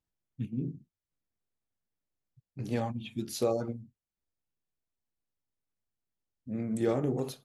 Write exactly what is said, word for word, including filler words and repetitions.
Mhm. Ja, und ich würde sagen, mm, ja, du What?